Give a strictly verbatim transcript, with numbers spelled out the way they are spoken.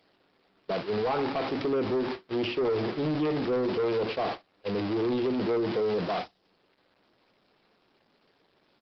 But in one particular book, we show an Indian girl towing a truck and a Eurasian girl towing a bus.